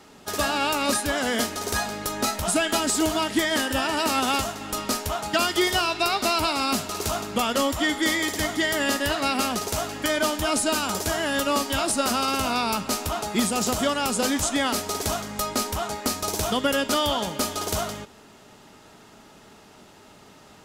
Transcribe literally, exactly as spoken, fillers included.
I za szampiona, za licznia numer jedno.